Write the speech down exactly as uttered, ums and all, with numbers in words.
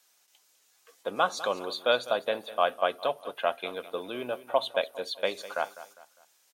The Mascon was first identified by Doppler tracking of the Lunar Prospector spacecraft.